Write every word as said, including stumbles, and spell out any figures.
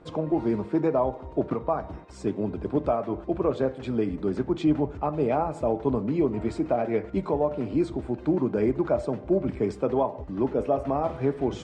com o governo federal, o PROPAG. Segundo o deputado, o projeto de lei do Executivo ameaça a autonomia universitária e coloca em risco o futuro da educação pública estadual. Lucas Lasmar reforçou